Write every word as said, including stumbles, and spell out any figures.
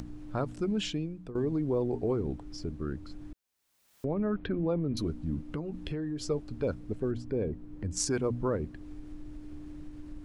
"Have the machine thoroughly well oiled," said Briggs. "One or two lemons with you. Don't tear yourself to death the first day, and sit upright."